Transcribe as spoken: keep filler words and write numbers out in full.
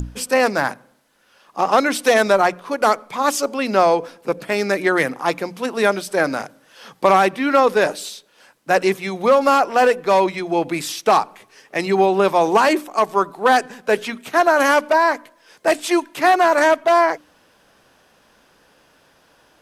Understand that. Uh, understand that I could not possibly know the pain that you're in. I completely understand that. But I do know this, that if you will not let it go, you will be stuck. And you will live a life of regret that you cannot have back. That you cannot have back.